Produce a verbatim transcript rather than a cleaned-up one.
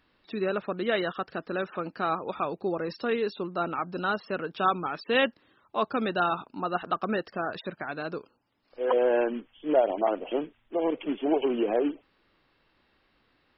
stuudiyaha la fadhiya ayaa khadka teleefonka waxa uu ku wareystay suldaan cabdinaasir jaamac seed oo ka mid ah madax dhaqameedka shirka Cadaado. bismillahi raxmaani raxiim nuxurkiisu wuxuu yahay